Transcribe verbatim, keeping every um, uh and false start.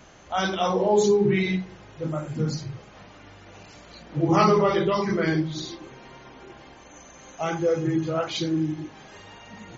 And I will also read the manifesto. We'll hand over the documents and there'll be interaction